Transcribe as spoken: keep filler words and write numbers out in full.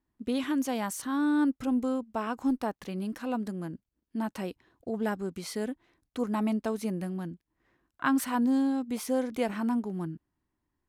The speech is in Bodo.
बे हान्जाया सानफ्रोमबो बा घन्टा ट्रेनिं खालामदोंमोन नाथाय अब्लाबो बिसोर टुर्नामेन्टआव जेनदोंमोन। आं सानो बिसोर देरहानांगौमोन।